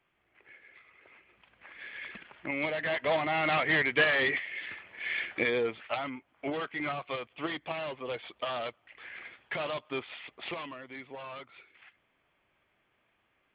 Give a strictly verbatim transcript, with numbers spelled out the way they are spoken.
And what I got going on out here today is I'm working off of three piles that I uh, cut up this summer, these logs.